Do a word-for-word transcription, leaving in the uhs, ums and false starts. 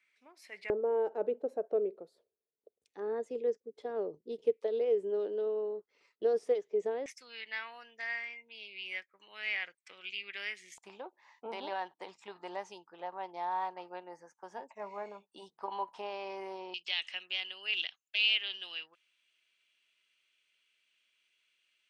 ¿no? Se llama Hábitos Atómicos. Ah, sí lo he escuchado. ¿Y qué tal es? No, no, no sé, es que sabes, tuve una onda en mi vida como de harto libro de ese estilo, de Ujú. levanta el club de las cinco de la mañana y bueno, esas cosas. Qué bueno. Y como que ya cambié a novela, pero no he